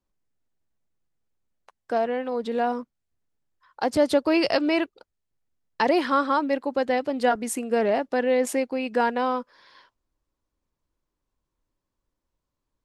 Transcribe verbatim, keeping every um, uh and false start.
करण ओजला। अच्छा अच्छा, कोई अ, मेरे, अरे हाँ हाँ, मेरे को पता है, पंजाबी सिंगर है, पर ऐसे कोई गाना।